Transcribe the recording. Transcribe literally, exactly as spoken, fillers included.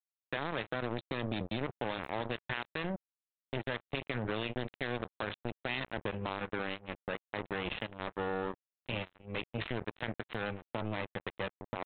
down. I thought it was going to be beautiful, and all that's happened is I've taken really good care of the parsley plant. I've been monitoring its like hydration levels and making sure the temperature and the sunlight that it gets is